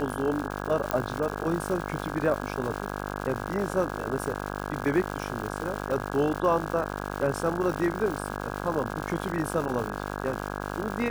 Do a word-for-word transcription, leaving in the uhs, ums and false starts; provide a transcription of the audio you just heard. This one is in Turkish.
o zorluklar, acılar o insanı kötü biri yapmış olabilir. Ya bir insan ya mesela bir bebek düşün mesela. Ya doğduğu anda yani sen buna diyebilir misin? Ya tamam bu kötü bir insan olabilir. Yani bunu diye